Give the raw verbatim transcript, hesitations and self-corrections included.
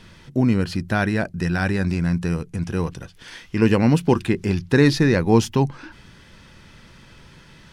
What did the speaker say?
universitaria del área andina, entre, entre otras. Y lo llamamos porque el trece de agosto